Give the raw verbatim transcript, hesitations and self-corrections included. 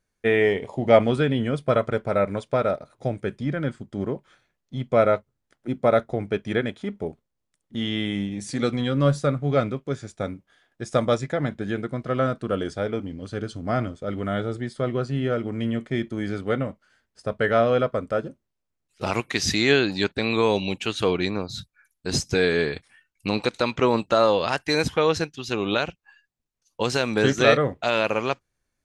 eh, jugamos de niños para prepararnos para competir en el futuro y para, y para competir en equipo. Y si los niños no están jugando, pues están, están básicamente yendo contra la naturaleza de los mismos seres humanos. ¿Alguna vez has visto algo así? ¿Algún niño que tú dices, bueno, está pegado de la pantalla? Claro que sí, eh, yo tengo muchos sobrinos. Este, nunca te han preguntado, ah, ¿tienes juegos en tu celular? O sea, en Sí, vez de claro. agarrar la